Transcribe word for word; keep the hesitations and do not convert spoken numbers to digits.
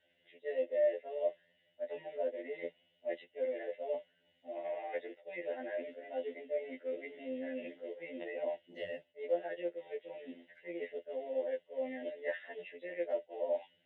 문제에 대해서 전문가들이 집결을 해서 어, 좀 토의를 하는 그런 아주 굉장히 그 의미 있는 그 회의인데요. 네. 이건 아주 그 좀 특색이 있었다고 할 거면은 이제 한 주제를 갖고